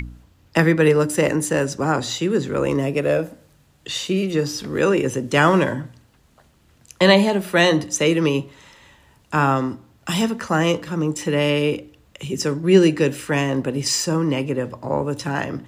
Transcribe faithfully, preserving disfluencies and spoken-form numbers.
everybody looks at it and says, wow, she was really negative. She just really is a downer. And I had a friend say to me, um, I have a client coming today. He's a really good friend, but he's so negative all the time.